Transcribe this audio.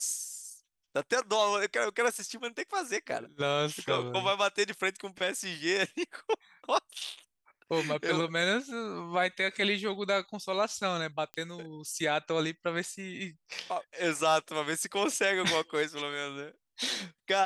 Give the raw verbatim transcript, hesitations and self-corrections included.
Dá até dó. Eu quero, eu quero assistir, mas não tem o que fazer, cara. Nossa, Como como mano. vai bater de frente com o P S G ali? Nossa. Pô, mas pelo Eu, menos uh, vai ter aquele jogo da consolação, né? Batendo o Seattle ali pra ver se. ah, exato, pra ver se consegue alguma coisa, pelo menos, né?